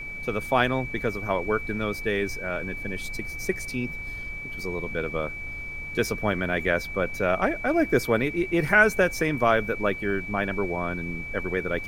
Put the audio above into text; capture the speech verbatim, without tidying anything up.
to the final because of how it worked in those days, uh, and it finished sixteenth, which was a little bit of a disappointment, I guess. But uh, I, I like this one. It, it it has that same vibe that like your My Number One and Every Way That I